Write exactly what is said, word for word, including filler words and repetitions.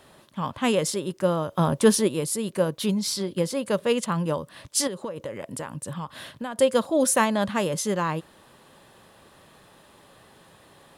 好、哦，他也是一个呃，就是也是一个军师，也是一个非常有智慧的人，这样子哈、哦。那这个户筛呢，他也是来